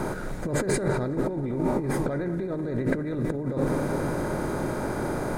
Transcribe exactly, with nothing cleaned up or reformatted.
Professor Hanukoglu is currently on the editorial board of